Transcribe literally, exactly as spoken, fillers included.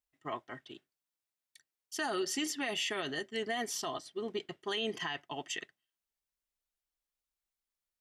property. So, since we are sure that the lens source will be a plane type object,